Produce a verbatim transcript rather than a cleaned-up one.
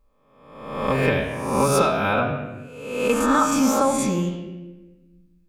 Okay, what's up, Adam? It's not too salty.